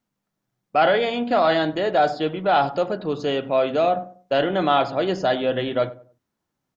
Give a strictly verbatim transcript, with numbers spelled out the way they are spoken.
برای اینکه آینده دستیابی به اهداف توسعه پایدار درون مرزهای سیاره‌ای را